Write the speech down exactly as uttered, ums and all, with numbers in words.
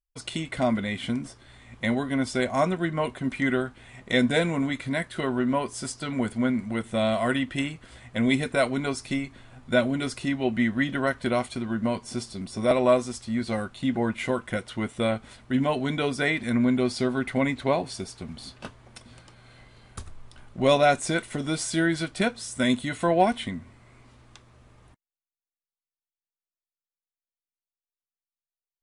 key combinations, and we're going to say on the remote computer, and then when we connect to a remote system with win with uh, R D P and we hit that Windows key, that Windows key will be redirected off to the remote system. So that allows us to use our keyboard shortcuts with uh, remote Windows eight and Windows Server twenty twelve systems. Well, that's it for this series of tips. Thank you for watching.